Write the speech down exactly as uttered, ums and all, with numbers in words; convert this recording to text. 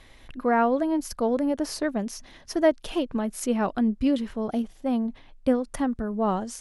growling and scolding at the servants, so that Kate might see how unbeautiful a thing ill temper was.